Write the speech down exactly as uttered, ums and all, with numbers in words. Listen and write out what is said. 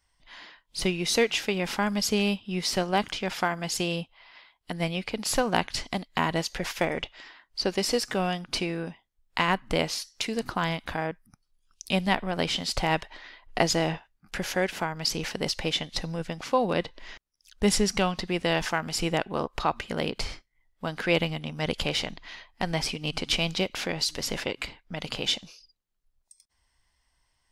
So you search for your pharmacy, you select your pharmacy, and then you can select and add as preferred. So this is going to add this to the client card in that Relations tab as a preferred pharmacy for this patient. So moving forward, this is going to be the pharmacy that will populate when creating a new medication, unless you need to change it for a specific medication.